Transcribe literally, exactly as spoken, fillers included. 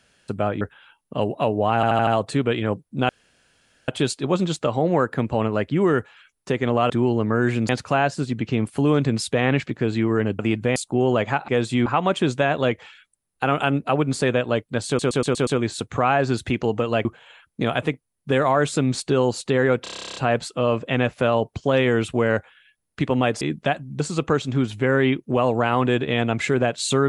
about your a, a while too, but you know, not, not just, it wasn't just the homework component. Like you were taking a lot of dual immersion classes. You became fluent in Spanish because you were in a, the advanced school. Like how, as you, how much is that like, I don't, I'm, I wouldn't say that like necessarily, necessarily surprises people, but like, you know, I think there are some still stereotypes of N F L players where people might say that this is a person who's very well-rounded, and I'm sure that serves